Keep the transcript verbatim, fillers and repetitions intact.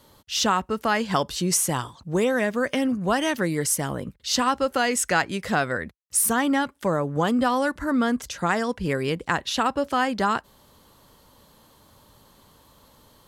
Shopify helps you sell wherever and whatever you're selling. Shopify's got you covered. Sign up for a one dollar per month trial period at shopify dot com.